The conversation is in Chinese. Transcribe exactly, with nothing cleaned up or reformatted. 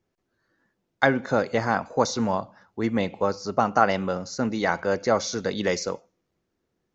艾瑞克·约翰·霍斯摩为美国职棒大联盟圣地亚哥教士的一垒手。